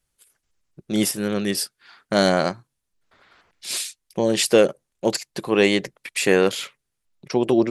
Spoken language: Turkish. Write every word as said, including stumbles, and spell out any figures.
Nice'nin o Nice. Ha. Sonra işte ot gittik oraya yedik bir şeyler. Çok da